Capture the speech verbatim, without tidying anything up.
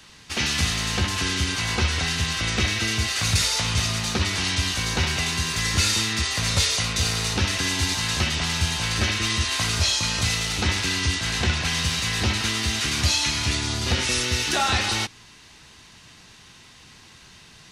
Start.